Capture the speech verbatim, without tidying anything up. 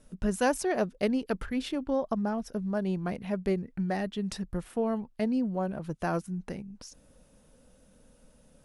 The possessor of any appreciable amount of money might have been imagined to perform any one of a thousand things.